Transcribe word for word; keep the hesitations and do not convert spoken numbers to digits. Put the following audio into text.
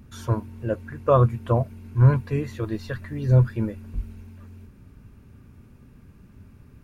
sont, la plupart du temps, montés sur des circuits imprimés.